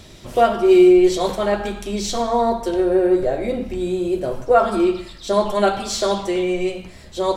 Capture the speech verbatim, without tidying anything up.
Poirier, j'entends la pie qui chante, il y a une pie dans le poirier, j'entends la pie chanter.